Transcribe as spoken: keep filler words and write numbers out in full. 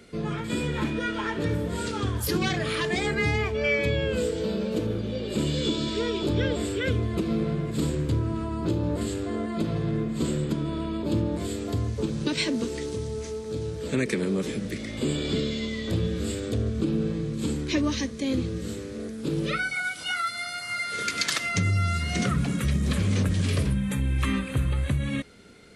صور حبيبي. ما بحبك. أنا كمان ما بحبك. بحب واحد تاني.